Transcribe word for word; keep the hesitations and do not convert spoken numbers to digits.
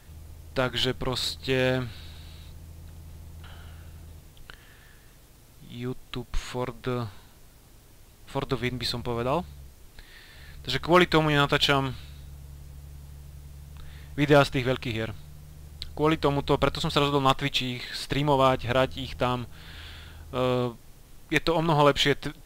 Takže proste YouTube for the, for the win by som povedal. Takže kvôli tomu nenatáčam videá z tých veľkých hier. Kvôli tomuto, preto som sa rozhodol na Twitchi ich streamovať, hrať ich tam. Uh, je to o mnoho lepšie,